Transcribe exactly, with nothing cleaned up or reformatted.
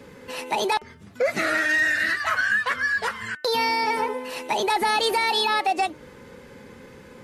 Paida Paida zari zari raat jag